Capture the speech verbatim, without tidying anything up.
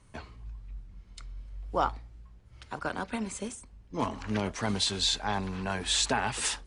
Well, I've got no premises. Well, no premises and no staff.